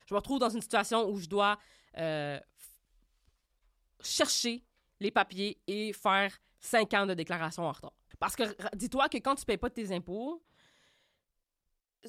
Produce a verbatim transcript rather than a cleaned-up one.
Je me retrouve dans une situation où je dois euh, chercher les papiers et faire cinq ans de déclaration en retard. Parce que dis-toi que quand tu ne payes pas tes impôts,